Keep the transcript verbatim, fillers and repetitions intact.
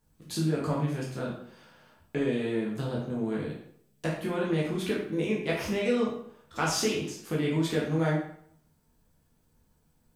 tidligere Comedy Festival. Øh, hvad hedder det nu? Øh, der gjorde det, men jeg kan huske, at jeg knækkede ret sent, fordi jeg kan huske, at nogle gange